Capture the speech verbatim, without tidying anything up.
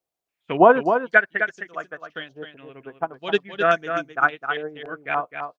So what is, what is you got to take it like that transition a little bit. Kind of what have you done? Maybe dietary, workout,